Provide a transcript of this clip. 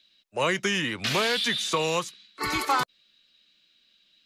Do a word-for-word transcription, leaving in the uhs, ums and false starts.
Mighty Magic Sauce ที่ฟ้า